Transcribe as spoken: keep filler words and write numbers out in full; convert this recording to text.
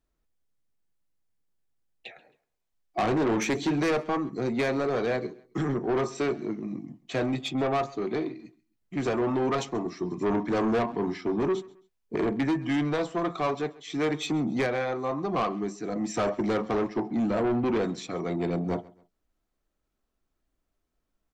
Aynen o şekilde yapan e, yerler var. Eğer orası e, kendi içinde varsa öyle güzel, onunla uğraşmamış oluruz. Onun planını yapmamış oluruz. E, bir de düğünden sonra kalacak kişiler için yer ayarlandı mı abi mesela? Misafirler falan çok illa olur yani dışarıdan gelenler.